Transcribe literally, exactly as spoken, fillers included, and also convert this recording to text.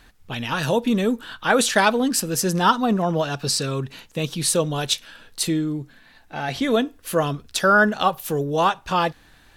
By now, I hope you knew I was traveling, so this is not my normal episode. Thank you so much to uh, Hewan from Turn Up For What Pod.